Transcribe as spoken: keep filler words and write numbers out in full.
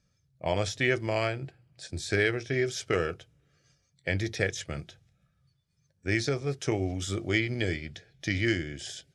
honesty of mind, sincerity of spirit, and detachment. These are the tools that we need to use